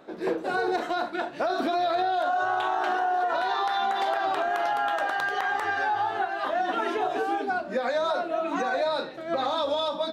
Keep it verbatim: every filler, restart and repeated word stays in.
ادخل يا عيال. يا عيال يا عيال بها وافق